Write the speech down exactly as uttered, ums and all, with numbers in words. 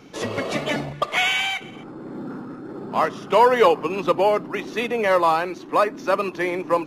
Our story opens aboard receding airlines Flight seventeen from